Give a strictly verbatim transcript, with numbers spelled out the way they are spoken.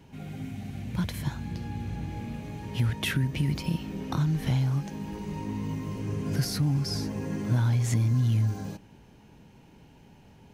but felt your true beauty unveiled. The source lies in you.